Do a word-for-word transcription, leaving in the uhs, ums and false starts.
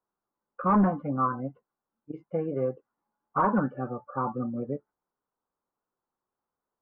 Commenting on it, he stated, "I don't have a problem with it.